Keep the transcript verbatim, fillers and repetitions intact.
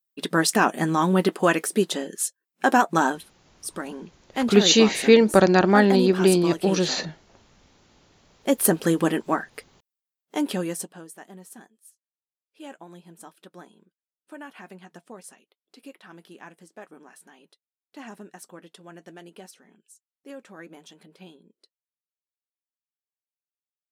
burst out in long-winded poetic speeches about love, spring, and Включи фильм «Паранормальные явления. Ужасы». It simply wouldn't work. And Kyoya supposed that in a sense, he had only himself to blame for not having had the foresight to kick Tamaki out of his bedroom last night, to have him escorted to one of the many guest rooms the Otori mansion contained.